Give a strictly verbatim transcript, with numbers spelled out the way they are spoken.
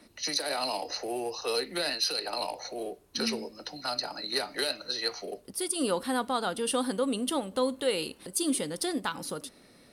居家养老服务和院舍养老服务，就是我们通常讲的颐养院的这些服务。最近有看到报道，就是说很多民众都对竞选的政党所